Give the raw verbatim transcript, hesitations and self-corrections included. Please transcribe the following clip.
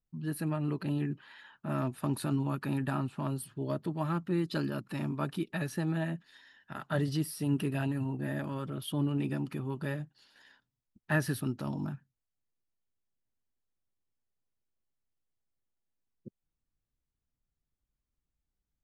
जैसे मान लो कहीं फंक्शन हुआ, कहीं डांस वांस हुआ तो वहां पे चल जाते हैं। बाकी ऐसे में अ, अरिजीत सिंह के गाने हो गए और सोनू निगम के हो गए, ऐसे सुनता हूँ मैं।